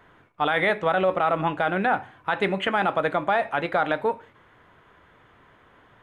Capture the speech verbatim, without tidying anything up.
అలాగే త్వరలో ప్రారంభం కానున్న అతి ముఖ్యమైన పథకంపై అధికారులకు